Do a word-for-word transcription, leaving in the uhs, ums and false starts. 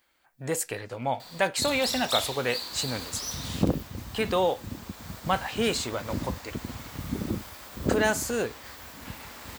ですけれども、だから木曽義仲はそこで死ぬんですよ。けどまだ兵士は残ってる。プラス